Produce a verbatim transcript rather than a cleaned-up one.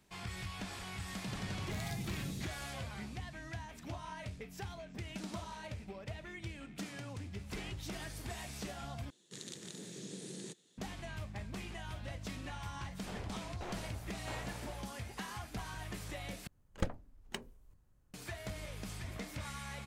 There you go, you never ask why, it's all a big lie. Whatever you do, you think you're special. I know, and we know that you're not. Always there to point out my mistakes. Face, it's like